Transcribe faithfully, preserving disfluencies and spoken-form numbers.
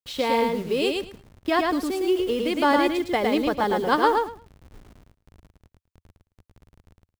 शैल विवेक, क्या तुसें गी एह्दे बारे च पैह्लें पता लग्गा हा?